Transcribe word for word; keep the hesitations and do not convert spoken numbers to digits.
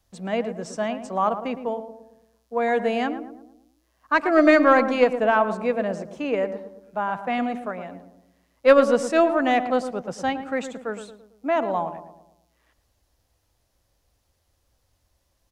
It's made of the saints. A lot of people wear them. I can remember a gift that I was given as a kid by a family friend. It was a silver necklace with a Saint Christopher's medal on it.